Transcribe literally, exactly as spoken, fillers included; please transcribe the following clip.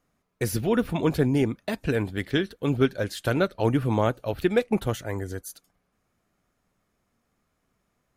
Es wurde vom Unternehmen Apple entwickelt und wird als Standard-Audioformat auf dem Macintosh eingesetzt.